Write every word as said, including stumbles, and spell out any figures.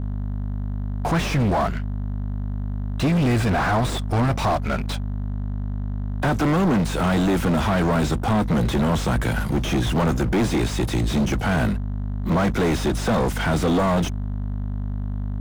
Question one. Do you live in a house or an apartment? At the moment, I live in a high-rise apartment in Osaka, which is one of the busiest cities in Japan. My place itself has a large